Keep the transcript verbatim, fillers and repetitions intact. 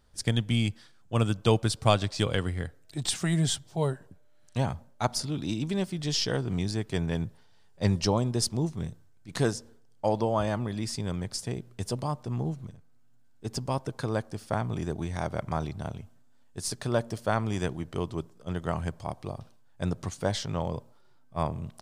It's going to be one of the dopest projects you'll ever hear. It's free to support. Yeah, absolutely. Even if you just share the music and then and join this movement, because although I am releasing a mixtape, it's about the movement. It's about the collective family that we have at Mali Nali. It's the collective family that we build with Underground Hip Hop Blog and the professional um,